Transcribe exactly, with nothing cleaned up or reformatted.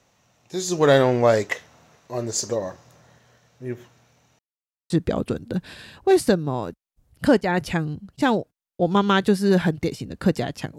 This is what I don't like on the cigar. 是标准的。为什么客家腔？像我妈妈就是很典型的客家腔，